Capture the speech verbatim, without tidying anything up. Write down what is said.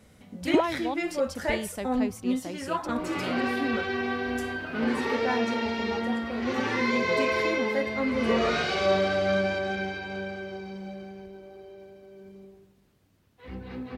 Décrivez vos traits en utilisant un titre de film. N'hésitez pas à me dire en commentaire comment vous pourriez décrire en fait un de vos rôles.